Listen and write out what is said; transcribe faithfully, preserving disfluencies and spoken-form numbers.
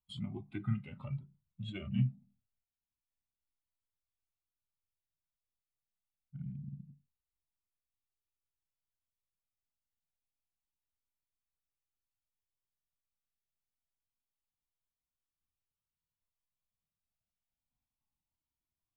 登っていくみたいな感じだよね。うん、